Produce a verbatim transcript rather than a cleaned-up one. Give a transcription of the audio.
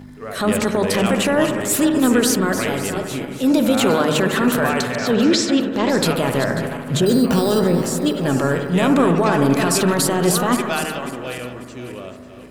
Comfortable temperature? Sleep Number Smart Beds individualize your comfort so you sleep better together. J D Power ranks Sleep Number number one in customer satisfaction.